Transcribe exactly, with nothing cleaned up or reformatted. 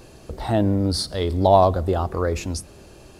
appends a log of the operations.